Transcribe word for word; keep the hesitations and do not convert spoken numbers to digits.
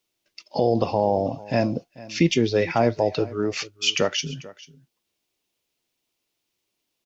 old hall and features a high vaulted roof structure.